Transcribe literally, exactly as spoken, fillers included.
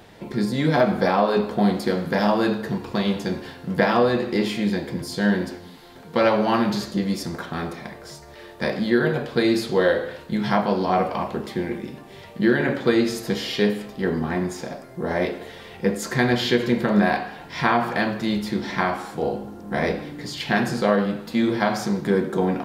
Because you have valid points, you have valid complaints and valid issues and concerns, but I want to just give you some context that you're in a place where you have a lot of opportunity. You're in a place to shift your mindset, right? It's kind of shifting from that half empty to half full, right? Because chances are you do have some good going